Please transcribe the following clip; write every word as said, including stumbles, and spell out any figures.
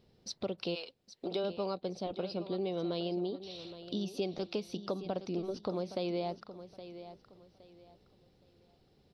Es porque yo me pongo a pensar, por ejemplo, en mi mamá y en mí, y siento que sí compartimos como esa idea